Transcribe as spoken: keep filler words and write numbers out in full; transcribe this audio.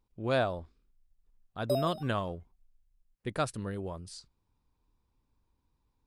Well, I do not know. The customary ones.